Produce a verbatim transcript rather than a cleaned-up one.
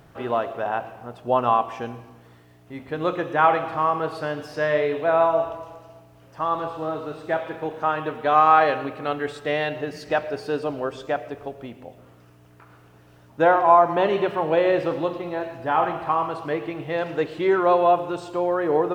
be like that. That's one option. You can look at doubting Thomas and say, well, Thomas was a skeptical kind of guy, and we can understand his skepticism. We're skeptical people. There are many different ways of looking at doubting Thomas, making him the hero of the story or the